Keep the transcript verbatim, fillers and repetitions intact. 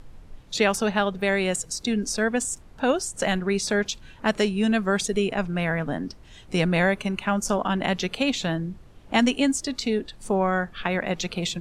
She also held various student service posts and research at the University of Maryland, the American Council on Education, and the Institute for Higher Education